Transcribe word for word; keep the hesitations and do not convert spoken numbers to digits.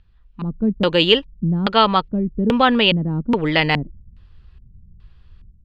மக்கள் தொகையில் நாகா மக்கள் பெரும்பான்மையினராக உள்ளனர்.